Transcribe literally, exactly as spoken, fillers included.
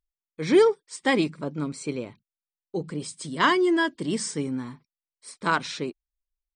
Жил старик в одном селе. У крестьянина три сына. Старший